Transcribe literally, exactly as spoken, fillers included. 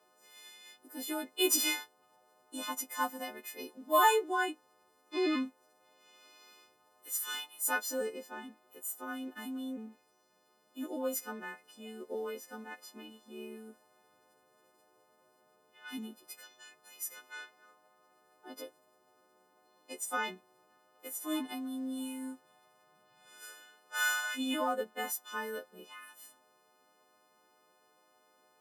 Because you're an idiot. You had to cover their retreat. Why, why? Mm. It's fine. It's absolutely fine. It's fine. I mean, you always come back. You always come back to me. You... I need you to come back. Please come back. I don't... It's fine. It's fine. I mean, you... You are the best pilot we have.